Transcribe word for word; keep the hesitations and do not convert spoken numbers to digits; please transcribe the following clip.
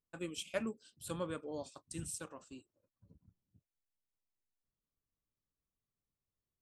مش حلو، بس هما بيبقوا حاطين سر فيه.